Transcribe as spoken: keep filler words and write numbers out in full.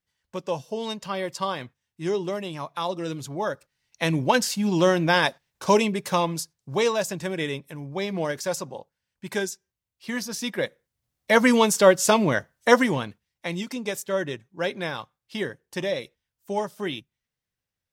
But the whole entire time, you're learning how algorithms work. And once you learn that, coding becomes way less intimidating and way more accessible. Because here's the secret. Everyone starts somewhere. Everyone. And you can get started right now, here, today, for free.